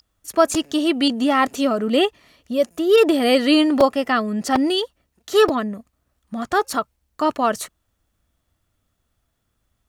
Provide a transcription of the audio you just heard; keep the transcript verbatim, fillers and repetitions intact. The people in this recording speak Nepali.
त्यसपछि केही विद्यार्थीहरूले यति धेरै ऋण बोकेका हुन्छन् नि के भन्नु, म त छक्क पर्छु।